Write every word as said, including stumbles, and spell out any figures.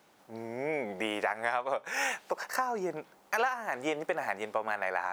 อืมดีจังครับข้าวเย็นแล้วอาหารเย็นนี่เป็นอาหารเย็นประมาณไหนล่ะ